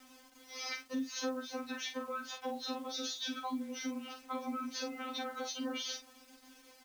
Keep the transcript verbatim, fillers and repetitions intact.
Its service outage provides false services to the home children, governments, and military customers.